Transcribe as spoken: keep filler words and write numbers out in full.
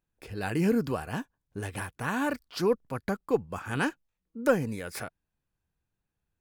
खेलाडीहरूद्वारा लगातार चोटपटकको बहाना दयनीय छ।